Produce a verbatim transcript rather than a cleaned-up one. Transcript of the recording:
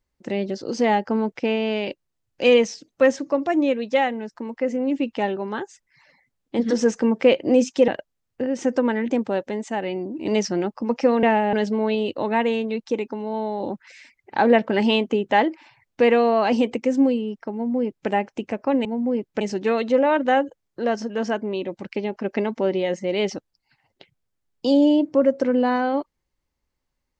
entre ellos. O sea, como que eres pues su compañero y ya, no es como que signifique algo más. Ujú. Entonces, como que ni siquiera eh, se toman el tiempo de pensar en, en eso, ¿no? Como que uno no es muy hogareño y quiere como hablar con la gente y tal, pero hay gente que es muy, como muy práctica con eso, muy eso. Yo, yo la verdad los, los admiro porque yo creo que no podría hacer eso. Y por otro lado,